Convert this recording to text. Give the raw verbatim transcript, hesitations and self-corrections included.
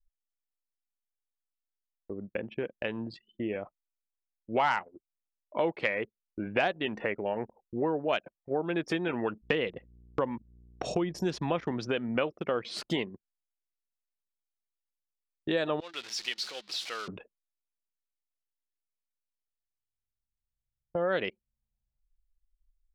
The adventure ends here. Wow. Okay, that didn't take long. We're what, four minutes in and we're dead from poisonous mushrooms that melted our skin. Yeah, no wonder this game's called Disturbed. Alrighty.